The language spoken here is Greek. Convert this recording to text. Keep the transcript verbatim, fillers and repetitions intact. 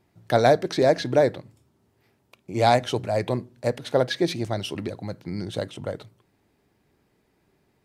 Καλά έπαιξε η ΑΕΚ στην Brighton. Η ΑΕΚ στο Brighton έπαιξε καλά τη σχέση, είχε φάνει στο Ολυμπιακό με την ΑΕΚ στο Brighton.